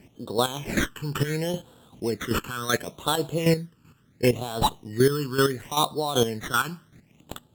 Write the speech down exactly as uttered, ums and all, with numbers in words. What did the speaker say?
glass container, which is kind of like a pie pan. It has really, really hot water inside.